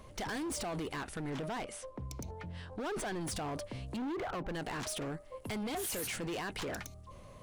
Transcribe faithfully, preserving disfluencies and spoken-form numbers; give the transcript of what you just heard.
to uninstall the app from your device. Once uninstalled, you need to open up App Store and then search for the app here.